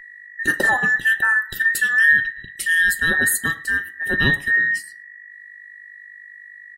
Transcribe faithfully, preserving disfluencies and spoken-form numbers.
The calling cable continued to use their respective vernaculars.